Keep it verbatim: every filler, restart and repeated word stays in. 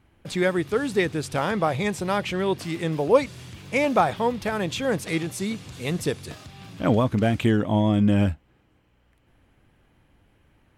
To you every Thursday at this time by Hanson Auction Realty in Beloit and by Hometown Insurance Agency in Tipton. And welcome back here on uh,